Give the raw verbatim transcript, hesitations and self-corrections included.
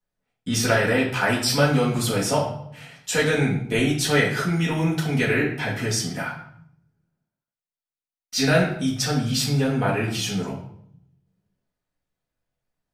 이스라엘의 바이츠만 연구소에서 최근 네이처의 흥미로운 통계를 발표했습니다. 지난 이천이십 년 말을 기준으로